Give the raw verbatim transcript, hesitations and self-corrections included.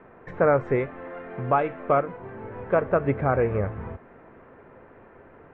इस तरह से बाइक पर करतब दिखा रही हैं।